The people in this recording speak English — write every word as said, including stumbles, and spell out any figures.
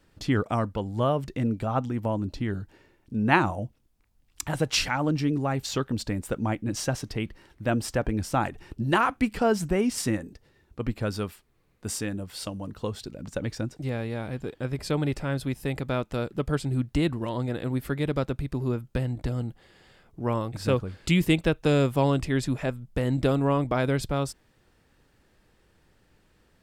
our beloved and godly volunteer, now has a challenging life circumstance that might necessitate them stepping aside, not because they sinned, but because of the sin of someone close to them. Does that make sense? Yeah, yeah. I, th- I think so many times we think about the, the person who did wrong, and, and we forget about the people who have been done wrong. Exactly. So do you think that the volunteers who have been done wrong by their spouse